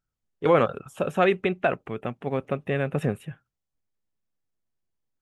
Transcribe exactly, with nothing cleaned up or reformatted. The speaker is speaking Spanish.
Y bueno, sa- sabéis pintar, pues tampoco tan- tiene tanta ciencia.